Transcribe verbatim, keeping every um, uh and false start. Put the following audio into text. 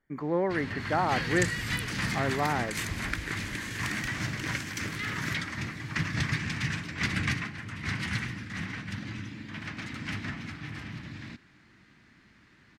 glory to God with our lives.